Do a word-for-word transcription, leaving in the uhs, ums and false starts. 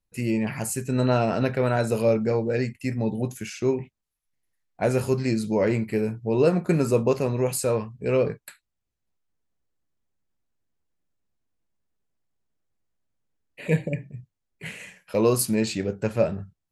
يعني حسيت ان انا انا كمان عايز اغير جو، بقالي كتير مضغوط في الشغل. عايز اخد لي اسبوعين كده، والله ممكن نظبطها ونروح سوا، ايه رأيك؟ خلاص ماشي، يبقى اتفقنا.